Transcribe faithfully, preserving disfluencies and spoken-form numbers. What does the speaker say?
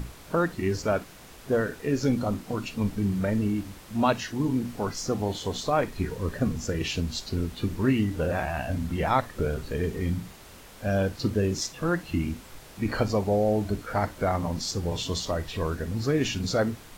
Turkey is that there isn't, unfortunately, many much room for civil society organizations to, to breathe and be active in uh, today's Turkey because of all the crackdown on civil society organizations. And